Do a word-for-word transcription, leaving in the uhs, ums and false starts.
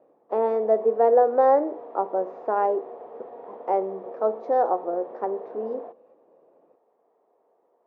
and the development of a site and culture of a country